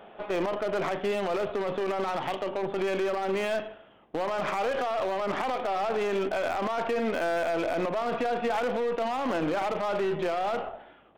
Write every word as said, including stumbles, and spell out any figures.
في مركز الحكيم ولست مسؤولا عن حرق القنصلية الإيرانية، ومن حرق ومن حرق هذه الأماكن النظام السياسي يعرفه تماما، يعرف هذه الجهات